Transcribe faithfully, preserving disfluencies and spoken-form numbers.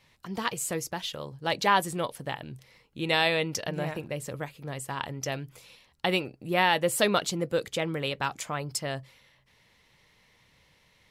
And that is so special. Like, jazz is not for them, you know, and, and yeah. I think they sort of recognise that. And um, I think, yeah, there's so much in the book generally about trying to